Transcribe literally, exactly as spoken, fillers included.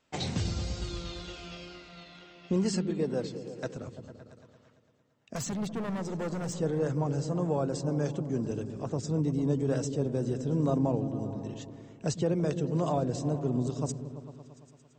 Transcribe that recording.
Endi Birgadir etrafında. Əsirlik dönem Azərbaycan əskəri Rəhman Həsənov ailesine mektup gönderip, atasının dediğine göre əskər vəziyyətinin normal olduğunu bildirir. Əskərin mektubunu ailesine kırmızı xas